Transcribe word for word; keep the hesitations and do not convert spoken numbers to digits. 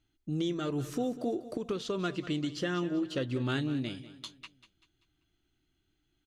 Ni marufuku kutosoma kipindi changu cha Jumanne.